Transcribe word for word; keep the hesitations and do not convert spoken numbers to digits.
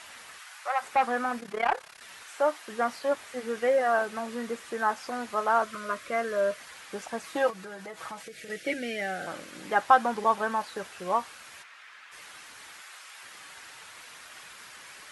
Voilà, c'est pas vraiment l'idéal. Sauf, bien sûr, si je vais euh, dans une destination, voilà, dans laquelle euh, je serais sûre de- d'être en sécurité, mais il n'y a pas d'endroit vraiment sûr, tu vois.